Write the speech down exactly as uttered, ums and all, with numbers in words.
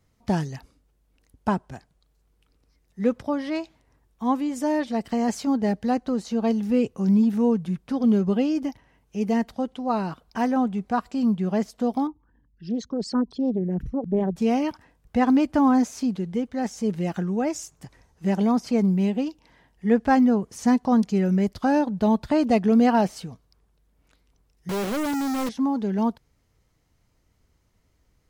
Pape. Le projet envisage la création d'un plateau surélevé au niveau du tournebride et d'un trottoir allant du parking du restaurant jusqu'au sentier de la Fourberdière, permettant ainsi de déplacer vers l'ouest, vers l'ancienne mairie, le panneau cinquante kilomètres heure d'entrée d'agglomération. Le réaménagement de l'entrée